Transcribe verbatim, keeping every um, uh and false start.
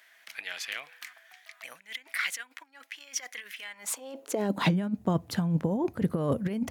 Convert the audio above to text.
안녕하세요. 네, 오늘은 가정폭력 피해자들을 위한 세입자 관련법 정보 그리고 렌트